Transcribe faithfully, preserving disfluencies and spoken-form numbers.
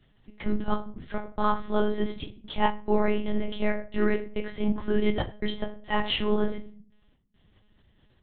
Components for offloaded category and the characteristics included under subfactualism.